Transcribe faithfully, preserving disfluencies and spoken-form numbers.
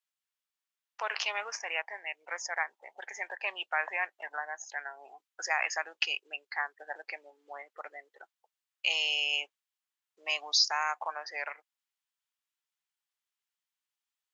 ¿Por qué me gustaría tener un restaurante? Porque siento que mi pasión es la gastronomía. O sea, es algo que me encanta, es algo que me mueve por dentro. Eh, Me gusta conocer